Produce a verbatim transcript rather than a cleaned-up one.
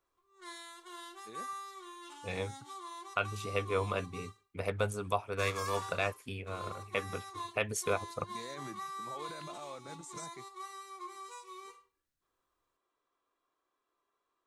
إيه؟ فاهم؟ محدش يحب يعوم قلبي، بحب انزل البحر دايما وافضل قاعد فيه، بحب بحب السباحة بصراحة. جامد. ما هو ده بقى، ده السباحه كده.